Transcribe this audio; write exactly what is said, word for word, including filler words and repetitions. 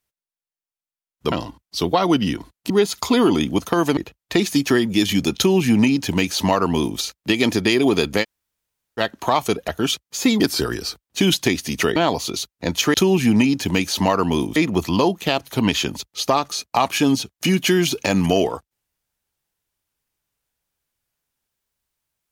So why would you? Risk clearly with Curve. Tasty Trade gives you the tools you need to make smarter moves. Dig into data with advanced track profit trackers. See it serious. Choose Tasty Trade analysis and trade tools you need to make smarter moves. Trade with low capped commissions, stocks, options, futures, and more.